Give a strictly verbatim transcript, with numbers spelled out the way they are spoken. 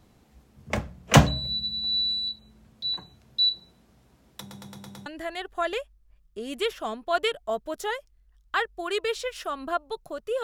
সন্ধানের ফলে এই যে সম্পদের অপচয় আর পরিবেশের সম্ভাব্য ক্ষতি